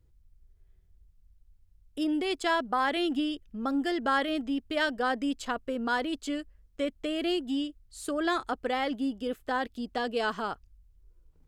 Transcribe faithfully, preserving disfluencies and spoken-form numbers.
इं'दे चा बाह्‌रें गी मंगलबारें दी भ्यागा दी छापेमारी च ते तेह्‌रें गी सोलां अप्रैल गी गिरफ्तार कीता गेआ हा।